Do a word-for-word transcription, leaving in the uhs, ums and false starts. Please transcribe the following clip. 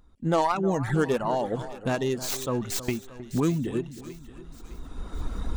No, I weren't hurt at all. That is, so to speak, wounded.